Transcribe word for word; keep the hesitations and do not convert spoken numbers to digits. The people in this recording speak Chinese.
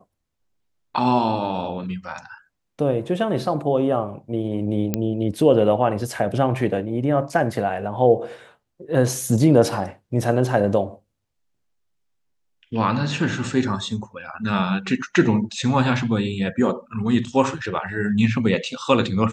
哦，我明白了。对，就像你上坡一样，你你你你坐着的话，你是踩不上去的，你一定要站起来，然后呃使劲的踩，你才能踩得动。哇，那确实非常辛苦呀。那这这种情况下，是不是也比较容易脱水，是吧？是您是不是也挺喝了挺多